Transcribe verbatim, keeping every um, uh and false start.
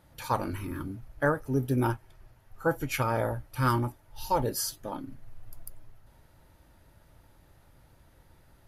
Tottenham, Eric lived in the Hertfordshire town of Hoddesdon.